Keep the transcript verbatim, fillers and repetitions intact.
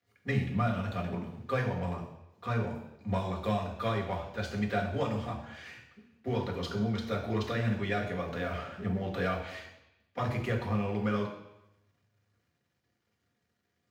Niin, mä en ainakaan niin kaivamalla, kaivamallakaan kaiva tästä mitään huonoa puolta, koska mun mielestä tämä kuulostaa ihan niin kuin järkevältä ja, ja muulta. Ja parkkikiekkohan on ollut meillä